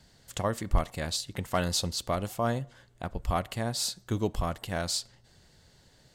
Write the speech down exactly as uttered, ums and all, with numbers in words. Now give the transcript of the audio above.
Photography Podcast. You can find us on Spotify, Apple Podcasts, Google Podcasts,